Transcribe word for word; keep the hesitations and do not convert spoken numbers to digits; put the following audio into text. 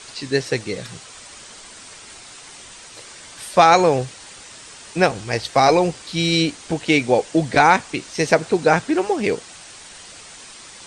dessa guerra. Falam... Não, mas falam que... Porque igual, o Garp... Você sabe que o Garp não morreu.